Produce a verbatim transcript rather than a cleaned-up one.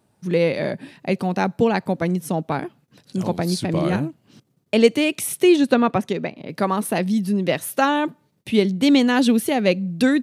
voulait euh, être comptable pour la compagnie de son père. C'est une oh, compagnie super. familiale. Elle était excitée justement parce que ben, elle commence sa vie d'universitaire, puis elle déménage aussi avec deux